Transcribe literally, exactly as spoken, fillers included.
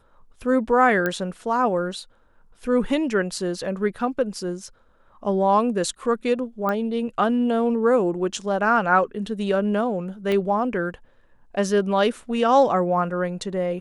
through briars and flowers, through hindrances and recompenses, along this crooked, winding, unknown road which led on out into the unknown, they wandered, as in life we all are wandering today.